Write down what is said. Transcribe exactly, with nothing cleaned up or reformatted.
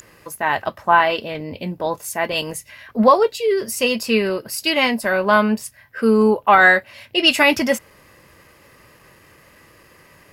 that apply in, in both settings. What would you say to students or alums who are maybe trying to decide